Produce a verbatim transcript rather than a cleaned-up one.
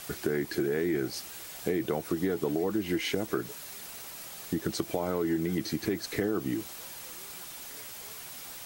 birthday today is, hey, don't forget, the Lord is your shepherd. He can supply all your needs. He takes care of you.